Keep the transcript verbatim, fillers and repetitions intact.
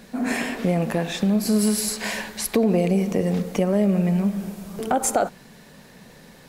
Vienkārši nu, stulbi ir tie lēmumi. Nu. Atstāt